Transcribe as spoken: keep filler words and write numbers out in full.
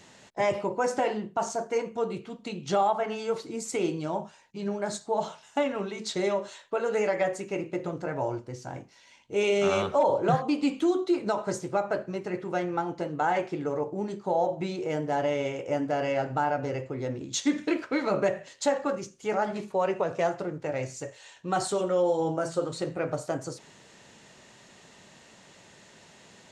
Ecco, questo è il passatempo di tutti i giovani. Io insegno in una scuola, in un liceo, quello dei ragazzi che ripetono tre volte, sai. E, Ah, oh, l'hobby di tutti, no, questi qua, per- mentre tu vai in mountain bike, il loro unico hobby è andare, è andare al bar a bere con gli amici, per cui vabbè, cerco di tirargli fuori qualche altro interesse, ma sono, ma sono sempre abbastanza